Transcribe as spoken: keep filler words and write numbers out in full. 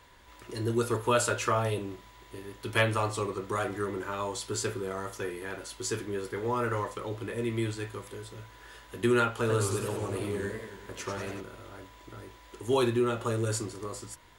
And then with requests, I try and, it depends on sort of the bride and groom and how specific they are, if they had a specific music they wanted, or if they're open to any music, or if there's a, a do not playlist they don't want to hear. I try and uh, I, I avoid the do not play listens unless it's